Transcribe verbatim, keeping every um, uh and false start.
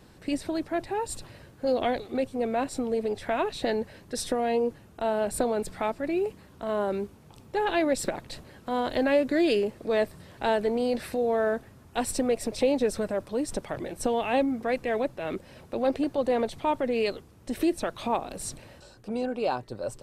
peacefully protest, who aren't making a mess and leaving trash and destroying uh, someone's property. Um, that I respect. Uh, and I agree with uh, the need for us to make some changes with our police department. So I'm right there with them. But when people damage property, it defeats our cause. Community activist